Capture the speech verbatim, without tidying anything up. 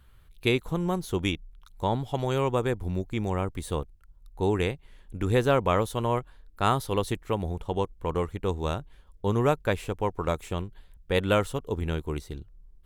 কেইখনমান ছবিত কম সময়ৰ বাবে ভুমুকি মৰাৰ পিছত কৌৰে দুহেজাৰ বাৰ চনৰ কান চলচ্চিত্ৰ মহোৎসৱত প্ৰদৰ্শিত হোৱা অনুৰাগ কাশ্যপৰ প্ৰডাকচন পেডলাৰ্ছত অভিনয় কৰিছিল।